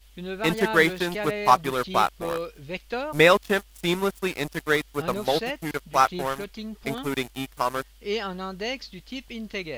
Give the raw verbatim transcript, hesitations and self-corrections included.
Integrations with popular platforms. MailChimp seamlessly integrates with a multitude of platforms, including e-commerce. Et un index du type integer.